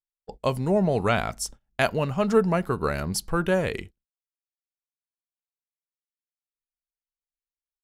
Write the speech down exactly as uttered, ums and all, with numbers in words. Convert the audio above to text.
of normal rats at one hundred micrograms per day.